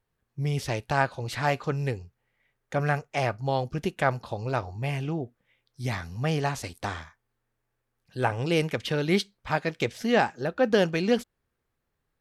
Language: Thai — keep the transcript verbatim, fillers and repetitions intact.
มีสายตาของชายคนหนึ่งกำลังแอบมองพฤติกรรมของเหล่าแม่ลูกอย่างไม่ละสายตาหลังเลนกับเชอริชพากันเก็บเสื้อแล้วก็เดินไปเลือก